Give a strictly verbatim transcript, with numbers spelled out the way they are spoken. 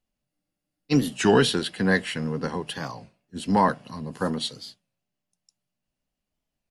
James Joyce's connection with the hotel is marked on the premises.